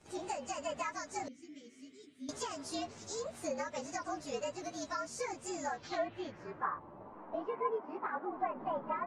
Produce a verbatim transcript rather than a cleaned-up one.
平等站再加上这里是美食一级战区，因此呢，北市交通局也在这个地方设置了科技执法。北市科技执法路段再加